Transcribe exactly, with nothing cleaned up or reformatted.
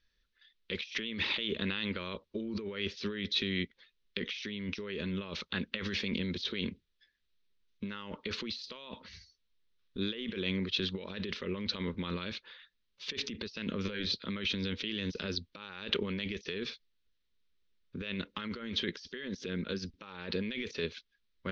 extreme hate and anger, all the way through to extreme joy and love, and everything in between. Now, if we start labeling, which is what I did for a long time of my life, fifty percent of those emotions and feelings as bad or negative, then I'm going to experience them as bad and negative.